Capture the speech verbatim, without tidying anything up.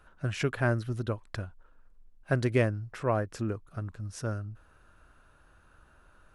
and shook hands with the doctor, and again tried to look unconcerned.